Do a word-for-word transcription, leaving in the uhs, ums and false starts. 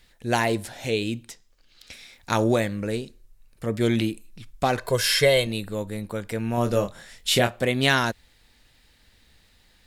Live Aid a Wembley, proprio lì, il palcoscenico che in qualche modo ci ha premiato.